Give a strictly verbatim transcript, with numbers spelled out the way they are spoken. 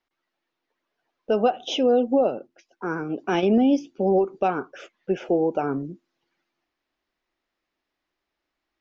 The ritual works and Amy is brought back before them.